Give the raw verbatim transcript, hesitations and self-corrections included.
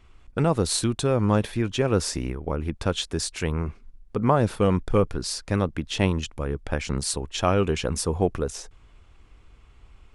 Another suitor might feel jealousy while he touched this string, but my firm purpose cannot be changed by a passion so childish and so hopeless.